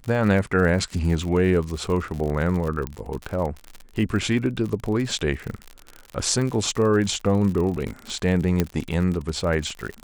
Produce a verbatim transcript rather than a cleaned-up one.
Then, after asking his way of the sociable landlord of the hotel, he proceeded to the police station, a single-storied stone building standing at the end of a side street.